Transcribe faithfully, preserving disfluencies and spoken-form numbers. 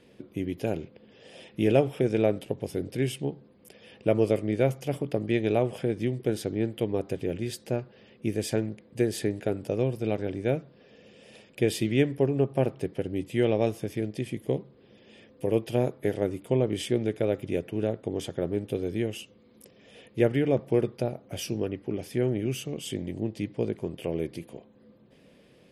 y vital. Y el auge del antropocentrismo, la modernidad trajo también el auge de un pensamiento materialista y desencantador de la realidad, que si bien por una parte permitió el avance científico, por otra erradicó la visión de cada criatura como sacramento de Dios y abrió la puerta a su manipulación y uso sin ningún tipo de control ético.